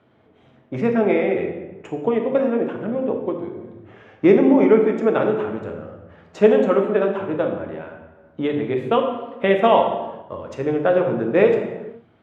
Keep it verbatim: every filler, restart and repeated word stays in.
이 세상에 조건이 똑같은 사람이 단 한 명도 없거든. 얘는 뭐 이럴 수 있지만 나는 다르잖아. 쟤는 저럴 텐데 난 다르단 말이야. 이해되겠어? 해서 어, 재능을 따져봤는데